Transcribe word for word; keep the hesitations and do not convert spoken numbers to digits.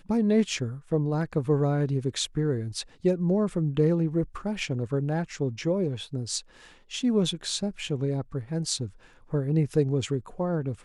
by nature from lack of variety of experience, yet more from daily repression of her natural joyousness, she was exceptionally apprehensive where anything was required of